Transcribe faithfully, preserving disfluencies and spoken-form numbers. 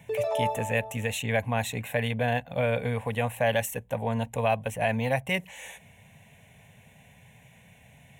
kétezer-tízes évek második felében ő hogyan fejlesztette volna tovább az elméletét.